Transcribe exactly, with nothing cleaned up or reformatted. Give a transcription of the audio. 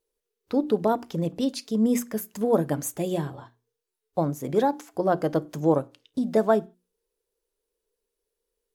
Тут у бабкиной печки миска с творогом стояла. Он забирает в кулак этот творог и давай